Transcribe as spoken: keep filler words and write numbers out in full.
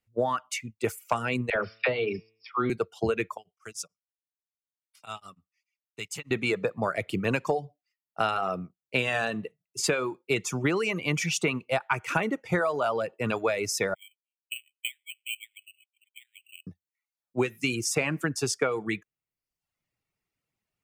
want to define their faith through the political prism. Um, they tend to be a bit more ecumenical. Um, and so it's really an interesting, I kind of parallel it in a way, Sarah, with the San Francisco re-